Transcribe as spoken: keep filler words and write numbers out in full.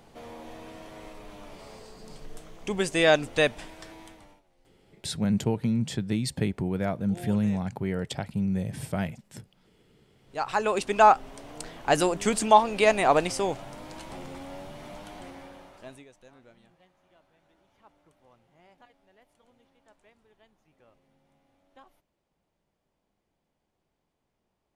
Du bist eher ein Depp. When talking to these people without them feeling like we are attacking their faith. Ja, hallo, ich bin da. Also, Tür zu machen gerne, aber nicht so. Rennsieger ist Bamble bei mir. Rennsieger Bamble, ich hab gewonnen. Hä? In der letzten Runde steht da Bamble Rennsieger.